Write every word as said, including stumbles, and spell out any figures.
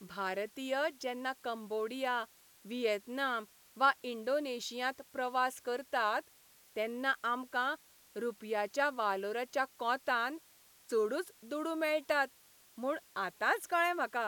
भारतीय जेन्ना कंबोडिया, व्हिएतनाम वा इंडोनेशियांत प्रवास करतात तेन्ना आमकां रुपयाच्या वालोराच्या कोंतान चडूच दुडू मेळटात म्हूण आतांच कळ्ळें म्हाका.